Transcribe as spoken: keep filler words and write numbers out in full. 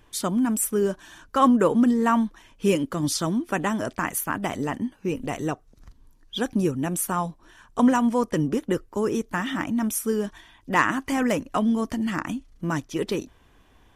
sống năm xưa, có ông Đỗ Minh Long hiện còn sống và đang ở tại xã Đại Lãnh, huyện Đại Lộc. Rất nhiều năm sau, ông Long vô tình biết được cô y tá Hải năm xưa đã theo lệnh ông Ngô Thanh Hải mà chữa trị.